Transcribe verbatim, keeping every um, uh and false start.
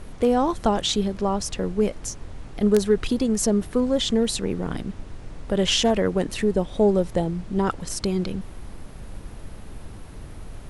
They all thought she had lost her wits and was repeating some foolish nursery rhyme, but a shudder went through the whole of them notwithstanding.